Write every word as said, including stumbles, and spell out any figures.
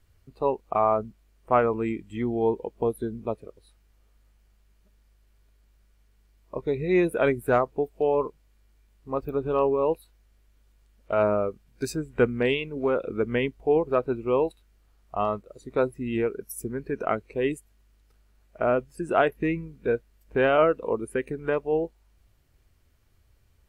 and finally dual opposing laterals. Okay, here's an example for multilateral welds. Uh, this is the main well, the main port that is drilled, and as you can see here, it's cemented and cased. Uh, this is, I think, the third or the second level